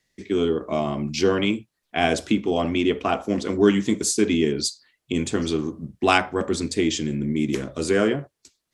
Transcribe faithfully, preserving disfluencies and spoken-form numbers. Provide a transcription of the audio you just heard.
particular um, journey as people on media platforms, and where you think the city is in terms of Black representation in the media. Azalea?